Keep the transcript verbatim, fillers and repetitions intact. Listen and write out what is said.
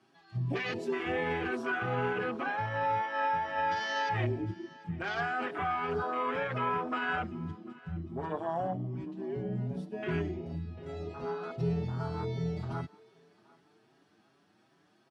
It's the years of the pain. Now the cars on the echo map will haunt me till this day.